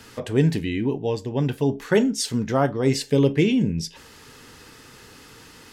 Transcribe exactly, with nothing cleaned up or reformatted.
To interview was the wonderful Prince from Drag Race Philippines.